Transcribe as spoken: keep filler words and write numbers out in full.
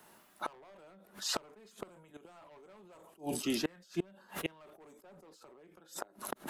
Alhora, serveix per a millorar el grau d'autoexigència en la qualitat del servei prestat.